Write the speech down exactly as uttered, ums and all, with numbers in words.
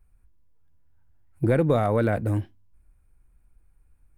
Garba wala ɗon.